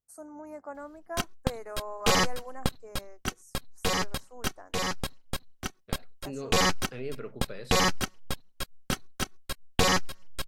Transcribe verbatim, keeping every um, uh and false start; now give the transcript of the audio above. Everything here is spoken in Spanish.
son muy económicas, pero hay algunas que, que sí resultan. Claro. No, a mí me preocupa eso.